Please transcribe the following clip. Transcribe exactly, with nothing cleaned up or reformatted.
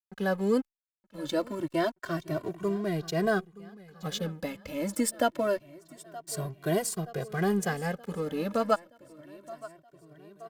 ताका लागून म्हज्या भुरग्याक खातें उगडूंक मेळचेंना अशें बेठेंच दिसता पळय. सगळें सोंपेपणान जाल्यार पुरो रे बाबा.